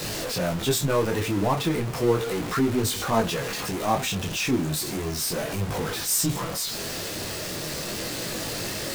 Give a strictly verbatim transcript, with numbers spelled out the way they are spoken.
Um, just know that if you want to import a previous project, the option to choose is uh, import sequence.